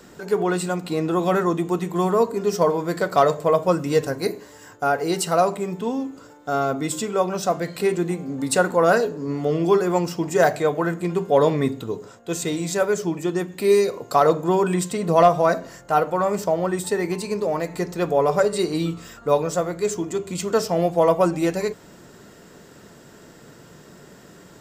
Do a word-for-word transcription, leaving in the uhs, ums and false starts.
তাকে বলেছিলাম কেন্দ্র ঘরের অধিপতি গ্রহরাও কিন্তু সর্বাপেক্ষা কারক ফলাফল দিয়ে থাকে। আর এছাড়াও কিন্তু বৃশ্চিক লগ্ন সাপেক্ষে যদি বিচার করা হয় মঙ্গল এবং সূর্য একে অপরের কিন্তু পরম মিত্র, তো সেই হিসাবে সূর্যদেবকে কারক গ্রহর লিস্টেই ধরা হয়। তারপরও আমি সম লিস্টে রেখেছি, কিন্তু অনেক ক্ষেত্রে বলা হয় যে এই লগ্ন সাপেক্ষে সূর্য কিছুটা সম ফলাফল দিয়ে থাকে।